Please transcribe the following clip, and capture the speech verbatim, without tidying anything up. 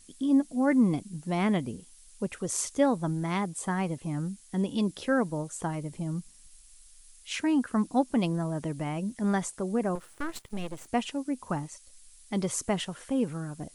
The inordinate vanity, which was still the mad side of him and the incurable side of him, shrank from opening the leather bag unless the widow first made a special request and a special favor of it.